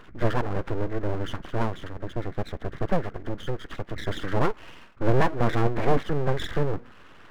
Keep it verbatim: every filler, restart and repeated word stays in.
déjà dans l'autonomie de relations sexuelles, ce genre de choses, en fait, sur cette photo, j'aurais d'autres choses qui sont fixées ce jour-là, mais mettre dans un gros film mainstream